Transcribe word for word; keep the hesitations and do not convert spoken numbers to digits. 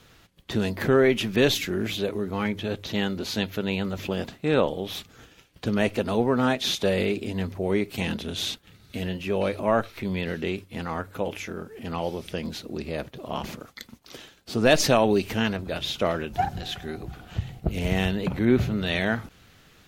to encourage visitors that were going to attend the Symphony in the Flint Hills to make an overnight stay in Emporia, Kansas, and enjoy our community and our culture and all the things that we have to offer. So that's how we kind of got started in this group. And it grew from there.